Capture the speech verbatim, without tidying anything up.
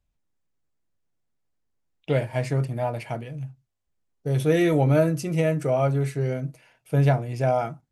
对，还是有挺大的差别的。对，所以我们今天主要就是分享了一下。